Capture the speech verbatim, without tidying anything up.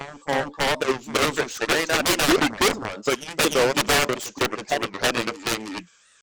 phone call. Those, those are, so may not, may not be good ones. But you, but you develop a script depending on the thing